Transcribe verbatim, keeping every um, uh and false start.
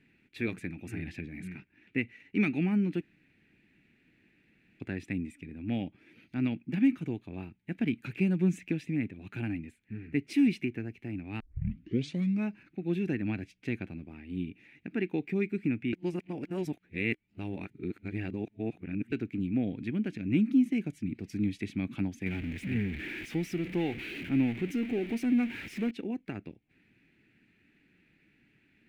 中学生のお子さんいらっしゃるじゃないですか。で今ごまんの時お答えしたいんですけれども、あのダメかどうかはやっぱり家計の分析をしてみないとわからないんです。うん、で注意していただきたいのは、お子さんがこうごじゅう代でまだちっちゃい方の場合、やっぱりこう教育費のピークをた時にもう自分たちが年金生活に突入してしまう可能性があるんですね。うん、そうするとあの普通こうお子さんが育ち終わった後